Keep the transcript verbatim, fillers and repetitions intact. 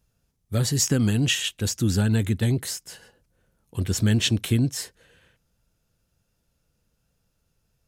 Was ist der Mensch, dass du seiner gedenkst, und des Menschen Kind,